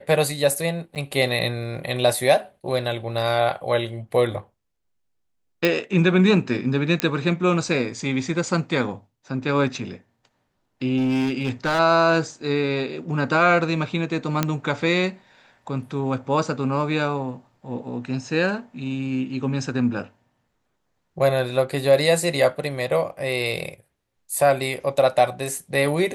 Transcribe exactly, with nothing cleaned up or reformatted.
Pero si ya estoy en, en que en, en, en la ciudad o en alguna o algún pueblo. Eh, independiente, independiente, por ejemplo, no sé, si visitas Santiago, Santiago de Chile, y, y estás eh, una tarde, imagínate, tomando un café con tu esposa, tu novia o, o- o quien sea, y, y comienza a temblar. Bueno, lo que yo haría sería primero eh, salir o tratar de, de huir